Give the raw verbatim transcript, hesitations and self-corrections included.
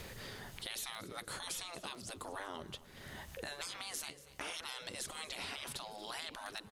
Okay, so the cursing of the ground. And that means that Adam is going to have to labor the